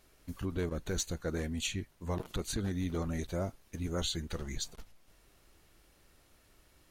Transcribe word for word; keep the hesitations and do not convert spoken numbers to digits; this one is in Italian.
Includeva test accademici, valutazioni di idoneità e diverse interviste.